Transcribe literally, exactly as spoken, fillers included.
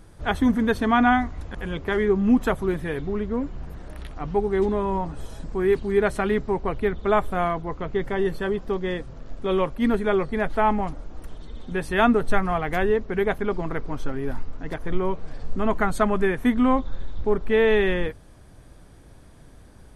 Ha sido un fin de semana en el que ha habido mucha afluencia de público. A poco que uno pudiera salir por cualquier plaza o por cualquier calle, se ha visto que los lorquinos y las lorquinas estábamos deseando echarnos a la calle, pero hay que hacerlo con responsabilidad. Hay que hacerlo, no nos cansamos de decirlo, porque